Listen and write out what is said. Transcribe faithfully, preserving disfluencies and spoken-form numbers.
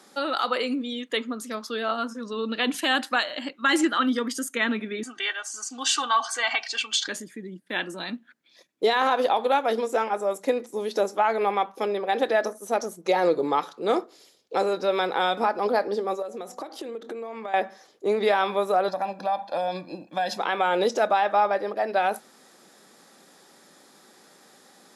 Aber irgendwie denkt man sich auch so, ja, so ein Rennpferd, weil, weiß ich jetzt auch nicht, ob ich das gerne gewesen wäre. Das, das muss schon auch sehr hektisch und stressig für die Pferde sein. Ja, habe ich auch gedacht, weil ich muss sagen, also als Kind, so wie ich das wahrgenommen habe von dem Rennpferd, der hat das, das hat das gerne gemacht, ne? Also der, mein äh, Patenonkel hat mich immer so als Maskottchen mitgenommen, weil irgendwie haben wir so alle dran geglaubt, ähm, weil ich einmal nicht dabei war bei dem Rennen, da ist